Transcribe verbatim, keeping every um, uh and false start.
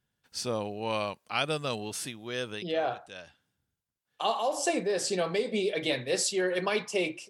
So uh, I don't know. We'll see where they yeah. go with that. I'll, I'll say this, you know, maybe again this year it might take